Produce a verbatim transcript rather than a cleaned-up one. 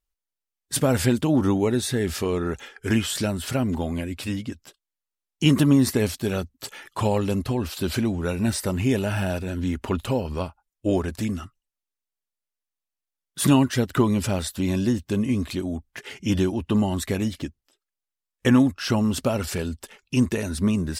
Sparfeldt oroade sig för Rysslands framgångar i kriget. Inte minst efter att Karl den tolfte förlorade nästan hela hären vid Poltava året innan. Snart satt kungen fast vid en liten ynklig ort i det ottomanska riket. En ort som Sparfeldt inte ens mindes